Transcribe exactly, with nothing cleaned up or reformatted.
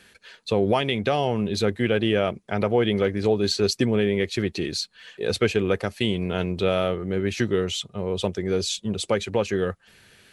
So winding down is a good idea, and avoiding like these all these uh, stimulating activities, especially like caffeine and uh, maybe sugars or something that's, you know, spikes your blood sugar.